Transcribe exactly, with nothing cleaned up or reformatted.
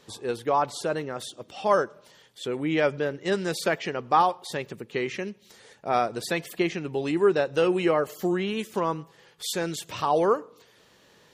is God setting us apart. So we have been in this section about sanctification, uh, the sanctification of the believer, that though we are free from sin's power,